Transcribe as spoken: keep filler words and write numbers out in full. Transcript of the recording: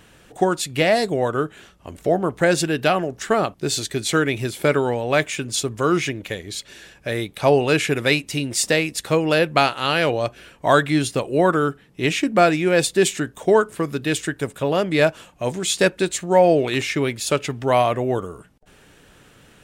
Court's gag order on former President Donald Trump. This is concerning his federal election subversion case. A coalition of eighteen states, co-led by Iowa, argues the order issued by the U S District Court for the District of Columbia overstepped its role issuing such a broad order.